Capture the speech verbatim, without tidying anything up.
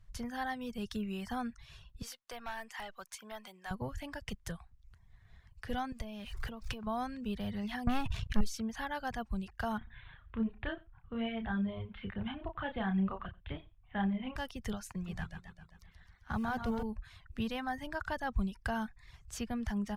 멋진 사람이 되기 위해선 이십 대만 잘 버티면 된다고 생각했죠. 그런데 그렇게 먼 미래를 향해 열심히 살아가다 보니까 문득 왜 나는 지금 행복하지 않은 것 같지? 라는 생각이 들었습니다. 아마도 미래만 생각하다 보니까 지금 당장